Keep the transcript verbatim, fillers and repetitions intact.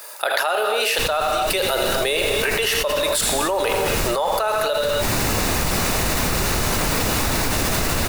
अठारहवीं शताब्दी के अंत में ब्रिटिश पब्लिक स्कूलों में नौका क्लब